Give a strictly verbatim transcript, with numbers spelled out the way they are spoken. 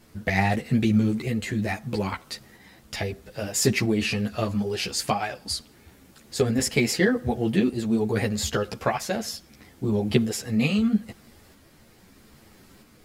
bad and be moved into that blocked type uh, situation of malicious files. So in this case here, what we'll do is we will go ahead and start the process. We will give this a name.